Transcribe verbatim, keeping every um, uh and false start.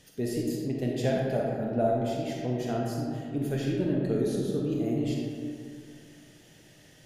besitzt mit den Certak-Anlagen Skisprungschanzen in verschiedenen Größen sowie eine